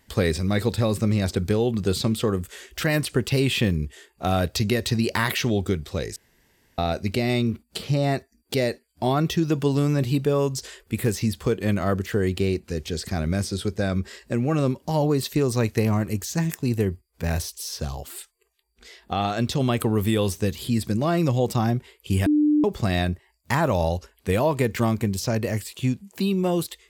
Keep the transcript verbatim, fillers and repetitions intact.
place. And Michael tells them he has to build the, some sort of transportation uh, to get to the actual good place. Uh, the gang can't get onto the balloon that he builds because he's put an arbitrary gate that just kind of messes with them. And one of them always feels like they aren't exactly their best self. Uh, until Michael reveals that he's been lying the whole time. He has no plan at all. They all get drunk and decide to execute the most